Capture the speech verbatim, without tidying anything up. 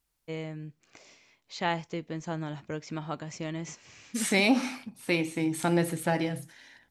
Em, ya estoy pensando en las próximas vacaciones. Sí, sí, sí, son necesarias.